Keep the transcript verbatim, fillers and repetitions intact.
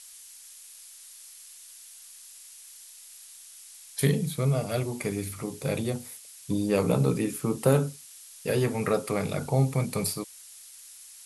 Sí, suena a algo que disfrutaría. Y hablando de disfrutar, ya llevo un rato en la compu, entonces